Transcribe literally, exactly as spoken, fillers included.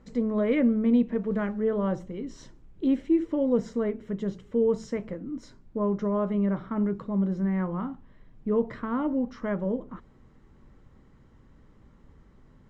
Interestingly, and many people don't realise this, if you fall asleep for just four seconds while driving at one hundred kilometres an hour, your car will travel